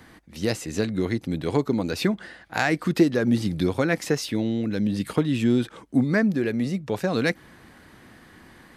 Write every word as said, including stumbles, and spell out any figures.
via ses algorithmes de recommandation, à écouter de la musique de relaxation, de la musique religieuse ou même de la musique pour faire de la